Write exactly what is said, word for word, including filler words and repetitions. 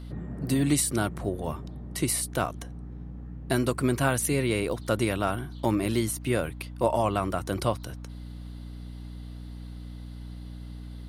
Du lyssnar på Tystad. En dokumentärserie i åtta delar om Elise Björk och Arlanda-attentatet.